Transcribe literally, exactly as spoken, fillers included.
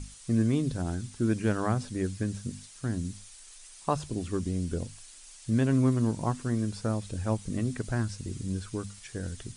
In the meantime, through the generosity of Vincent's friends, hospitals were being built, and men and women were offering themselves to help in any capacity in this work of charity.